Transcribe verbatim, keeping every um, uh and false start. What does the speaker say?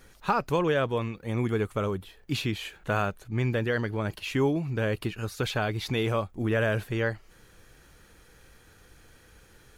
Hát valójában én úgy vagyok vele, hogy is-is. Tehát minden gyermekban egy kis jó, de egy kis összeság is néha úgy elelfér.